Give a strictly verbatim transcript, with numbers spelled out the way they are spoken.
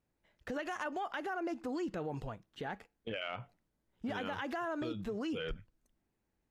Because I got, I want, I gotta make the leap at one point, Jack. Yeah. Yeah, yeah. I got, I gotta make the leap.